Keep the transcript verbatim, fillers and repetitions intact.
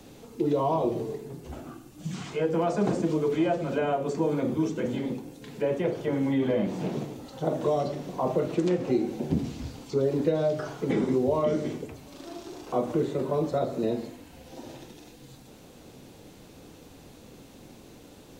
И это в особенности благоприятно для обусловленных душ, таким, для тех, кем мы являемся. Have got opportunity to enter into the world of Krishna consciousness